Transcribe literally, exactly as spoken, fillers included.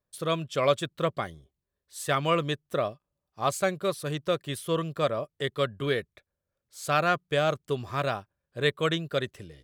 ଶ୍ରମ ଚଳଚ୍ଚିତ୍ର ପାଇଁ, ଶ୍ୟାମଳ ମିତ୍ର ଆଶାଙ୍କ ସହିତ କିଶୋର୍‌ଙ୍କର ଏକ ଡୁଏଟ୍ 'ସାରା ପ୍ୟାର୍ ତୁମ୍‌ହାରା' ରେକର୍ଡିଂ କରିଥିଲେ ।